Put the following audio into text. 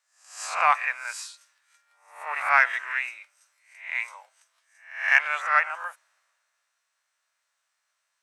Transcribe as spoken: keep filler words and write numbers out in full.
stuck in this forty-five degree angle. And is the right number?